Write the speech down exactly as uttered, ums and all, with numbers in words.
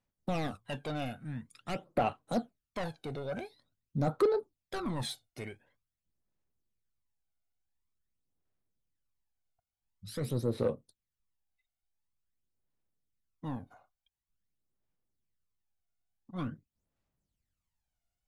うん、えっとね、うん、あった。あったけど、あれなくなったのも知ってる。そうそうそうそう。うん、うん。